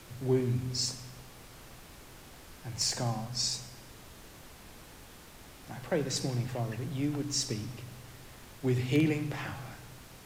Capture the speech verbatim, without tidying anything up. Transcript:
wounds and scars. I pray this morning, Father, that you would speak with healing power